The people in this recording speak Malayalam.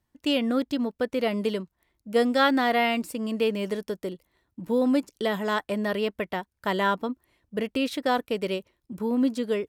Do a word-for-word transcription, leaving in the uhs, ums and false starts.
ആയിരത്തിഎണ്ണൂറ്റിമുപ്പത്തിരണ്ടിലും ഗംഗാ നാരായൺ സിങ്ങിന്റെ നേതൃത്വത്തിൽ ഭൂമിജ് ലഹള എന്നറിയപ്പെട്ട കലാപം ബ്രിട്ടീഷുകാർക്കെതിരെ ഭൂമിജുകൾ